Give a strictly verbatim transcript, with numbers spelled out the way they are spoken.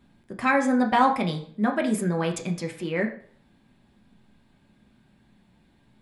The car's in the balcony. Nobody's in the way to interfere.